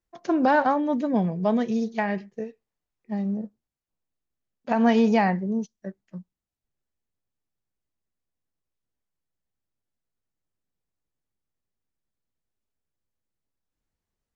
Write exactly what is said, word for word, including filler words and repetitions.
Yaptım, ben anladım ama bana iyi geldi. Yani bana iyi geldiğini hissettim.